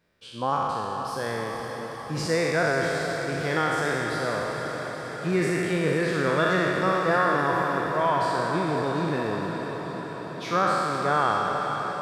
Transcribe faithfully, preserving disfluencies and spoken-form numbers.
mocked him, saying, "He saved others, he cannot save himself. He is the King of Israel. Let him come down now from the cross, and we will believe in him." Trust in God.